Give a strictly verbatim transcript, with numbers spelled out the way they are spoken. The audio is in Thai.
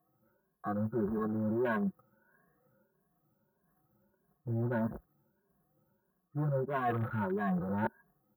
อ่านหนังสือที่วันนี้หรือยังรู้ไหมเรื่องนี้กลายเป็นข่าวใหญ่ไปแล้ว